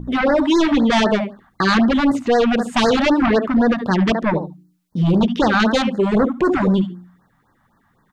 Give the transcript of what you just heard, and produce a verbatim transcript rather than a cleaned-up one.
രോഗിയുമില്ലാതെ ambulance driver siren മുഴക്കുന്നത് കണ്ടപ്പോ എനിക്ക് ആകെ വെറുപ്പ് തോന്നി.